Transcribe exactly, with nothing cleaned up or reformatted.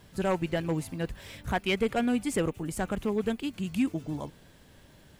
ძრაობიდან მოვისმინოთ. ხატია დეკანოიძის, ევროპული საქართველოდან კი გიგი უგულოვ.